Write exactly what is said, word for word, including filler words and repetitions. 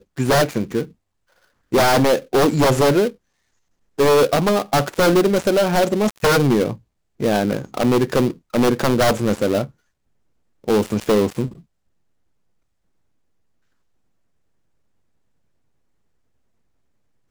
Güzel çünkü. Yani o yazarı e, ama aktörleri mesela her zaman sevmiyor. Yani Amerikan American Gods mesela olsun şey olsun.